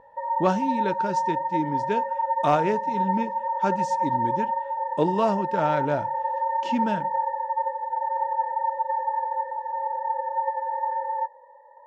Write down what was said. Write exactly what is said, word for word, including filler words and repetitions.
Vahiy ile kastettiğimizde ayet ilmi, hadis ilmidir. Allahu Teala kime